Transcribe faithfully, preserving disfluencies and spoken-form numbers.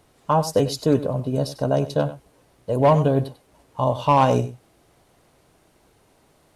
As they stood on the escalator, they wondered how high